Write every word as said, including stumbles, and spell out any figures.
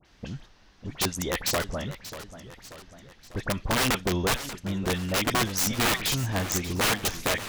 which is the xy-plane. The component of the lift in the negative z direction has a large effect